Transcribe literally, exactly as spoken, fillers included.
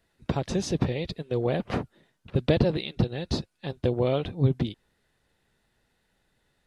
Participate in the web, the better the internet and the world will be.